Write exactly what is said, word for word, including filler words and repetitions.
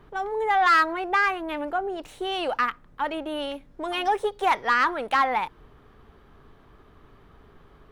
แล้วมึงจะล้างไม่ได้ยังไงมันก็มีที่อยู่อะเอาดีๆมึงเองก็ขี้เกียจล้างเหมือนกันแหละ